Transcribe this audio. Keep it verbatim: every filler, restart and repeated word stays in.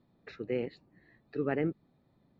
sud-est trobarem